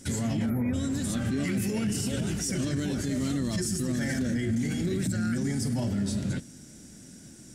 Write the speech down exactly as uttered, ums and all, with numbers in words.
Influence, Kisses the band made me and millions of others.